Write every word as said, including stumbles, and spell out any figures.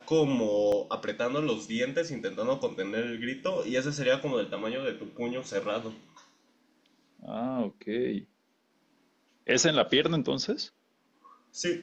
como apretando los dientes, intentando contener el grito, y ese sería como del tamaño de tu puño cerrado. Ah, ok. ¿Es en la pierna entonces? Sí.